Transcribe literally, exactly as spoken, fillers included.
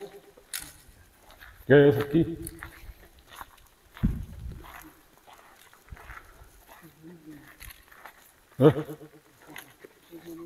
¿Qué es aquí? ¿Eh?